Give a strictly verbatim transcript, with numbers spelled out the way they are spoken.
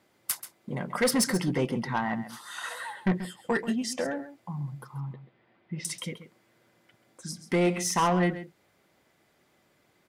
you know, Christmas cookie baking time. Or Easter. Oh my god. I used to get this big, solid